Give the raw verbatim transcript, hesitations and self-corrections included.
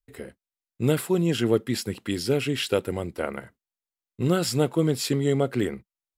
на фоне живописных пейзажей штата Монтана. Нас знакомят с семьей Маклин,